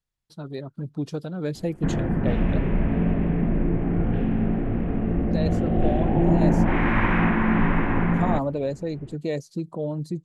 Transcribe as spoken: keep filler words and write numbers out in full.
जैसा भी आपने पूछा था ना वैसा ही कुछ है टाइप का। तो ऐसा कौन है ऐसा। हाँ मतलब ऐसा ही कुछ है कि ऐसी कौन सी